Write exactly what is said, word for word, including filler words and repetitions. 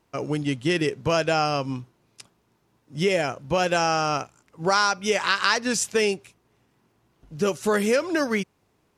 uh, when you get it. But, um, yeah, but, uh, Rob, yeah, I, I just think the for him to re-